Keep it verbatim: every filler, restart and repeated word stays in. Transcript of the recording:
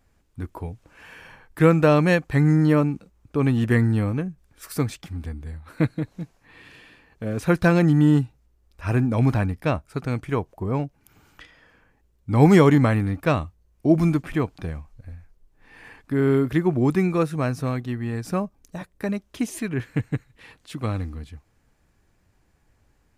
넣고 그런 다음에 백 년 또는 이백 년을 숙성시키면 된대요. 에, 설탕은 이미 다른 너무 다니까 설탕은 필요 없고요. 너무 열이 많이 나니까 오븐도 필요 없대요. 에. 그 그리고 모든 것을 완성하기 위해서 약간의 키스를 추가하는 거죠.